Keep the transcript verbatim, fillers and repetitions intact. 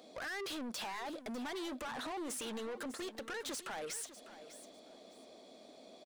Earn him, Tad, and the money you brought home this evening will complete the purchase price.